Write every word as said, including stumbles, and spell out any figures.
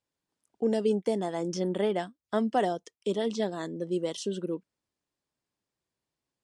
Una vintena d'anys enrere, en Perot era el gegant de diversos grups.